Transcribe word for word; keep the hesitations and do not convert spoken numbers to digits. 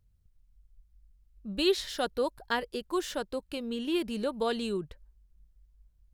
বিশ শতক আর একুশ শতককে মিলিয়ে দিল বলিউড